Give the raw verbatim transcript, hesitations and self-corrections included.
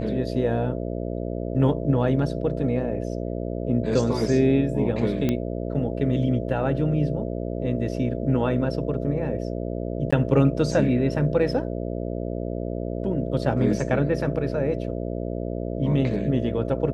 yo decía, no, no hay más oportunidades. Esto es, Entonces, ok. digamos que como que me limitaba yo mismo en decir, no hay más oportunidades. Y tan pronto salí Sí, de esa empresa, ¡pum! O sea, a mí me sacaron de listo. esa empresa, de hecho, y Ok. me, me llegó otra oportunidad